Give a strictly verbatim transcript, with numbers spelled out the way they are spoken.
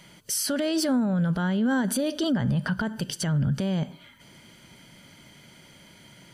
それ以上の場合は税金がね、かかってきちゃうので、